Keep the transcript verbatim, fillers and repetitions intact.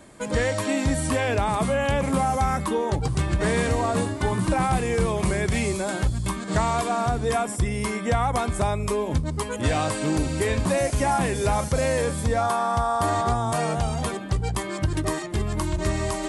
Que quisiera verlo abajo, pero al contrario Medina cada día sigue avanzando y a su gente que a él aprecia.